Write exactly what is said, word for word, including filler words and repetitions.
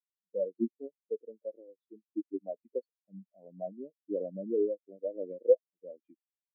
Bèlgica va trencar relacions diplomàtiques amb Alemanya i Alemanya va declarar la guerra a Bèlgica.